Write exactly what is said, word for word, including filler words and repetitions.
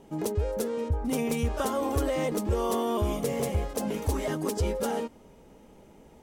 nilipa ulendo nikuya kuchipata